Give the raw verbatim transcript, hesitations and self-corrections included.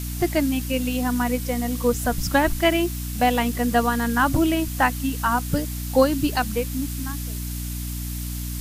प्राप्त करने के लिए हमारे चैनल को सब्सक्राइब करें, बेल आइकन दबाना ना भूलें ताकि आप कोई भी अपडेट मिस ना करें।